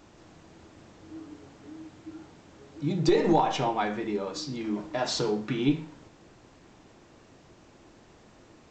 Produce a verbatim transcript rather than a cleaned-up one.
You did watch all my videos, you S O B.